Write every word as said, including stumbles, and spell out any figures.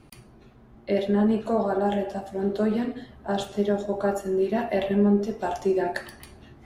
Hernaniko Galarreta frontoian astero jokatzen dira erremonte partidak.